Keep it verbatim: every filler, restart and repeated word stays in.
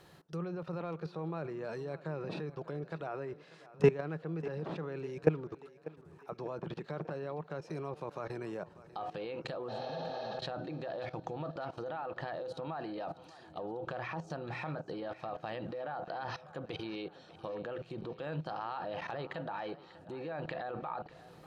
Dowladda Federaalka Soomaaliya ayaa ka hadashay duqeyn ka dhacday deegaano ka mid ah Hirshabelle iyo Galmudug. Cabduqaadir Jakarta ayaa warkaasi inoo faahfaahinaya. Afhayeenka wasaaradda shaqadiga ee xukuumadda federaalka ee Soomaaliya Abuukar Xasan Maxamed ayaa faahfaahin dheeraad ah ka bixiyay howlgalkii duqeynta ah ee xalay ka dhacay deegaanka Eelbacad